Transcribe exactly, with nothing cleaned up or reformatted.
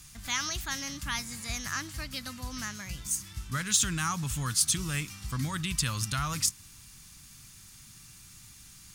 family fun and prizes and unforgettable memories. Register now before it's too late. For more details, dial